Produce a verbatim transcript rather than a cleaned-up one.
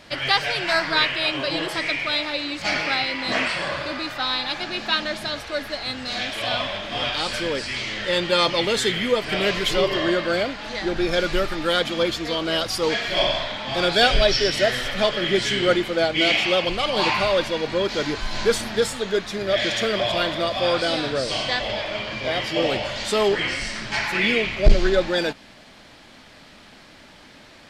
It's definitely nerve-wracking, but you just have to play how you usually play, and then you'll be fine. I think we found ourselves towards the end there, so. Absolutely. And um, Alyssa, you have committed yourself to Rio Grande. Yeah. You'll be headed there. Congratulations on that. So an event like this, that's helping get you ready for that next level. Not only the college level, both of you. This, this is a good tune-up because tournament time's not far down the road. Definitely. Absolutely. So for you, on the Rio Grande,